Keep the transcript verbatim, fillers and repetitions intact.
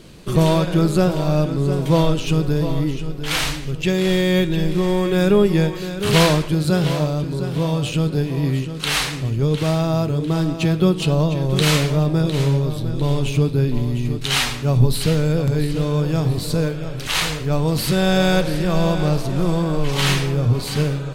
خاک و زم وا شده ای تو که نگونه روی خاک و زم وا شده ای آیا بر من که دوچار غم عظما شده ای یا حسین یا حسین یا حسین یا مظلوم یا حسین